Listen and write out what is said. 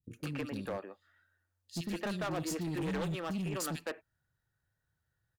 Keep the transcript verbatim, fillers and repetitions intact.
che meritorio. Si trattava di restituire ogni mattina un aspetto